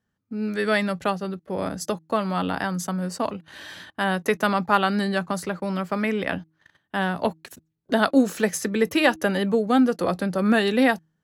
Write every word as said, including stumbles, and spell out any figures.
Vi var inne och pratade på Stockholm och alla ensamhushåll. Eh, tittar man på alla nya konstellationer och familjer. Eh, och den här oflexibiliteten i boendet då, att du inte har möjlighet